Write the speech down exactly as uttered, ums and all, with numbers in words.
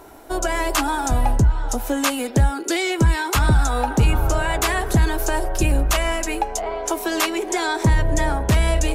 Back home. Hopefully you don't leave on your own. Before I die, I'm tryna fuck you, baby. Hopefully we don't have no baby.